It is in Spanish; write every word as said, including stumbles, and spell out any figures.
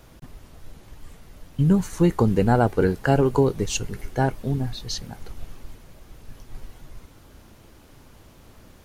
No fue condenada por el cargo de solicitar un asesinato.